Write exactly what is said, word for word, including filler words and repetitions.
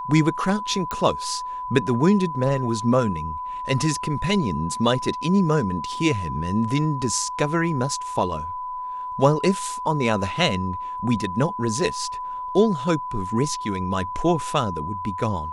We were crouching close, but the wounded man was moaning, and his companions might at any moment hear him, and then discovery must follow. While if, on the other hand, we did not resist, all hope of rescuing my poor father would be gone.